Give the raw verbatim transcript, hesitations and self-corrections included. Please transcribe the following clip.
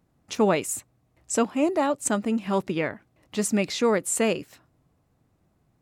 choice. So hand out something healthier. Just make sure it's safe.